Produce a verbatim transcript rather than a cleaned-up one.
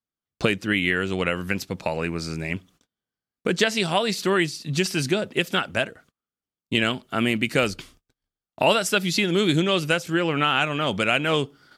played three years or whatever. Vince Papale was his name. But Jesse Holley's story is just as good, if not better. You know, I mean, because all that stuff you see in the movie, who knows if that's real or not? I don't know. But I know